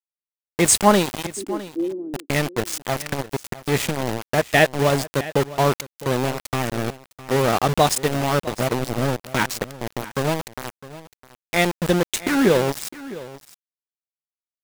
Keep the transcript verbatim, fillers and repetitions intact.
It's funny. It's funny. Canvas, additional. That that was the book art for a long time, or a, a bust in marble. That was an old classic for a long time. And the materials